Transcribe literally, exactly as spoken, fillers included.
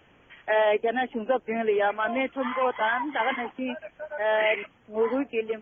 呃，将来熊个病了呀嘛，没通过单，大概那些呃，我会给你。